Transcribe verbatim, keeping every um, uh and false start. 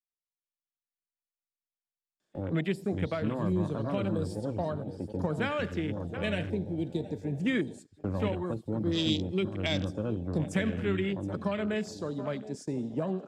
And we just think about views of economists on causality, then I think we would get different views. So we look at contemporary economists, or you might just say young